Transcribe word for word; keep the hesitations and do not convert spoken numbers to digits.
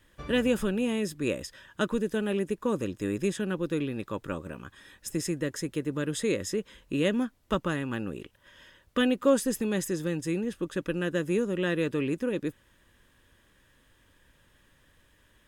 Ραδιοφωνία ες μπι ες. Ακούτε το αναλυτικό δελτίο ειδήσεων από το ελληνικό πρόγραμμα. Στη σύνταξη και την παρουσίαση η Έμα Παπαεμμανουήλ. Πανικό στις τιμές της βενζίνης που ξεπερνά τα δύο δολάρια το λίτρο επί...